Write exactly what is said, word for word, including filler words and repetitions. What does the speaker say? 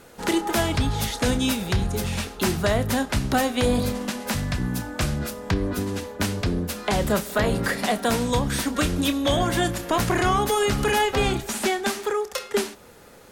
Притворись, что не видишь, и в это поверь. Это фейк, это ложь, быть не может. Попробуй, проверь, все нам врут.